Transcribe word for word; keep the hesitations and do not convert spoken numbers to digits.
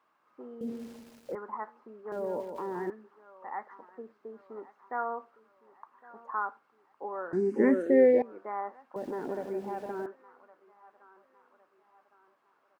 see, it would have to go on the actual PlayStation itself, the top, or on your dresser, your desk, whatnot, whatever you have it on.